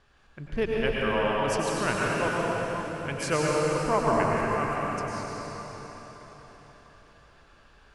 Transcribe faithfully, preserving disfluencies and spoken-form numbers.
And Pitt, after all, was his friend and lover, and so a proper man for confidence.